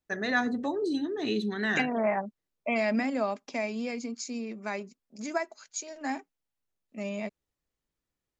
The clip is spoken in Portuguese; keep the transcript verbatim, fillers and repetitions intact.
É melhor de bondinho mesmo, né? É, é melhor, porque aí a gente vai, a gente vai curtir, né? É,